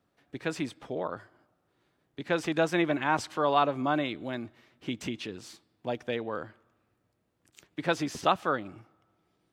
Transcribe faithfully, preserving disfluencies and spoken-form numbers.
Because he's poor. Because he doesn't even ask for a lot of money when he teaches like they were. Because he's suffering.